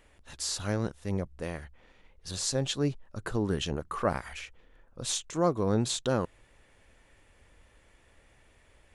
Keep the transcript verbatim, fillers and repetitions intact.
That silent thing up there is essentially a collision, a crash, a struggle in stone.